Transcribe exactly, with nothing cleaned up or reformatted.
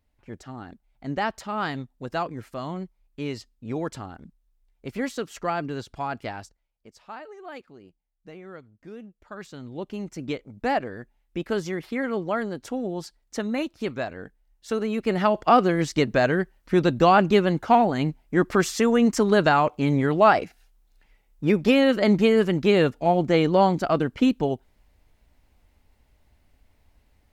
your time. And that time without your phone is your time. If you're subscribed to this podcast, it's highly likely that you're a good person looking to get better because you're here to learn the tools to make you better so that you can help others get better through the God-given calling you're pursuing to live out in your life. You give and give and give all day long to other people.